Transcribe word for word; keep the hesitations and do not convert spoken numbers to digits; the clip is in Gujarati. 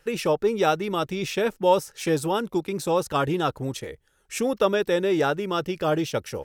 મારી શોપિંગ યાદીમાંથી શેફબોસ શેઝવાન કૂકિંગ સોસ કાઢી નાખવું છે, શું તમે તેને યાદીમાંથી કાઢી શકશો?